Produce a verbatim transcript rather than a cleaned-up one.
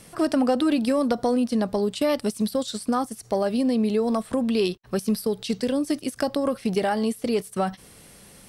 В этом году регион дополнительно получает восемьсот шестнадцать с половиной миллионов рублей, восемьсот четырнадцать из которых федеральные средства.